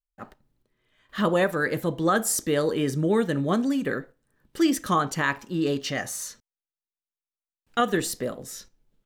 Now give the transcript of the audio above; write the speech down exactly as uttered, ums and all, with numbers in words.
However, if a blood spill is more than one liter, please contact E H S. Other spills.